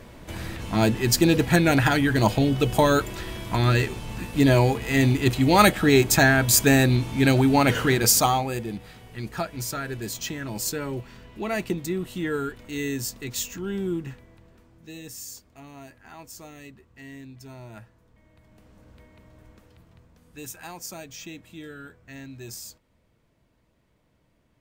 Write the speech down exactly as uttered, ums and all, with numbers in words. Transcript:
Uh, it's going to depend on how you're going to hold the part. Uh, you know, and if you want to create tabs, then, you know, we want to create a solid and, and cut inside of this channel. So what I can do here is extrude this uh, outside and uh, this outside shape here and this